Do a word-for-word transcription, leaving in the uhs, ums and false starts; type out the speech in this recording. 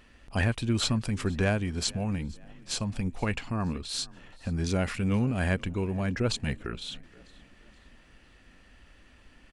I had to do something for Daddy this morning, something quite harmless, and this afternoon I had to go to my dressmaker's.